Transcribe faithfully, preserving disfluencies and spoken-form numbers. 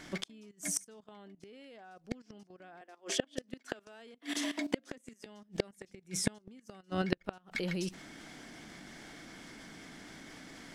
qui se rendait à Bujumbura à la recherche du travail. Des précisions dans cette édition mise en onde par Eric.